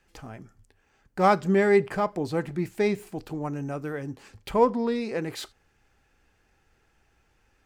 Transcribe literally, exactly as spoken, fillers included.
time. God's married couples are to be faithful to one another and totally and exclusively